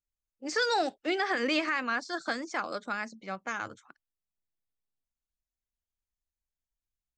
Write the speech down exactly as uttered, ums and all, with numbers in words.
你是那种晕的很厉害吗？是很小的船还是比较大的船？